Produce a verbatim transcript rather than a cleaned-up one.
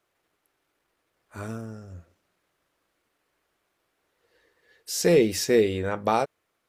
Ah, sei, sei, na base.